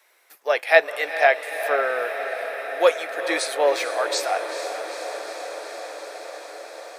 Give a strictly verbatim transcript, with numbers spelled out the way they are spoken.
like had an impact for what you produce as well as your art style?